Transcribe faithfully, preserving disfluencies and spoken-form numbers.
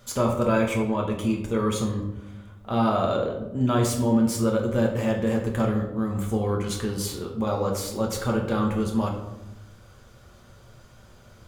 stuff that I actually wanted to keep. There were some uh, nice moments that that had to hit the cutting room floor just because, well, let's let's cut it down to as much